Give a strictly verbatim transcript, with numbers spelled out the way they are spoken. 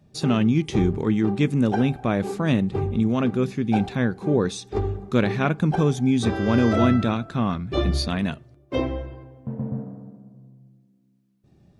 lesson on YouTube, or you're given the link by a friend and you want to go through the entire course, go to how to compose music one oh one dot com and sign up.